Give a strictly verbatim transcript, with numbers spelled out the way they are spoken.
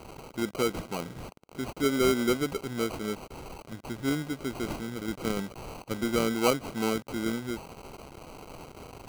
to the purchase money. This delivered emotionless and presumes the position of the term are designed once more to limit